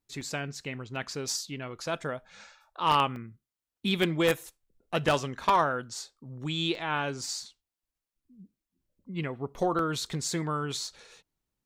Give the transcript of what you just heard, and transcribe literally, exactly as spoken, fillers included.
Two Cents, Gamers Nexus, you know, et cetera. Um, even with a dozen cards, we as, you know, reporters, consumers,